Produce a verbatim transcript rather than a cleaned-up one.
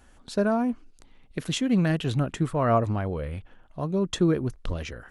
said I. "If the shooting match is not too far out of my way, I'll go to it with pleasure."